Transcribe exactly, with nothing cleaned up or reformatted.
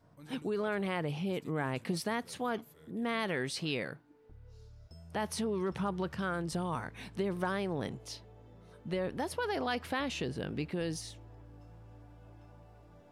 We learn how to hit right, because that's what matters here. That's who Republicans are. They're violent. They're, that's why they like fascism, because